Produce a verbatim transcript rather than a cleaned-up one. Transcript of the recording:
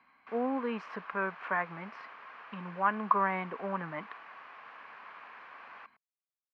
All these superb fragments in one grand ornament.